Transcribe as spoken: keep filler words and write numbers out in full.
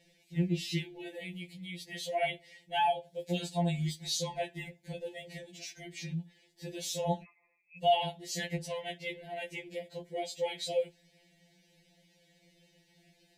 In the shit with it, you can use this right now. The first time I used this song, I did put the link in the description to the song. But the second time I didn't, and I didn't get copyright strike, so